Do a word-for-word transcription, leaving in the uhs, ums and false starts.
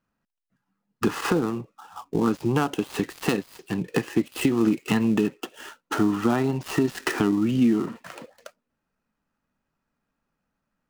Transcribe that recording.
The film was not a success and effectively ended Purviance's career.